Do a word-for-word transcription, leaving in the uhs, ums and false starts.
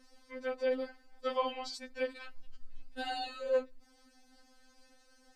mitä teille tavanomaisesti tehdään.